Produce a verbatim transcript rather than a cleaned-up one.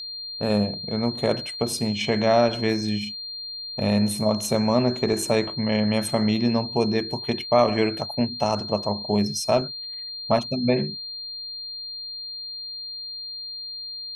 É, eu não quero, tipo assim, chegar às vezes é, no final de semana, querer sair com minha, minha família e não poder porque, tipo, ah, o dinheiro tá contado para tal coisa, sabe? Mas também,